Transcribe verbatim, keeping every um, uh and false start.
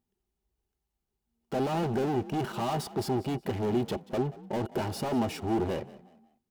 کلا گنگ کی خاص قسم کی کہیڑی چپل اور کہسا مشہور ہے۔